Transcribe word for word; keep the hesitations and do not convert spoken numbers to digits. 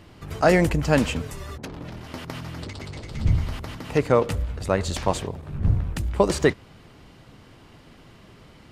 Are you in contention? Pick up as late as possible. Put the stick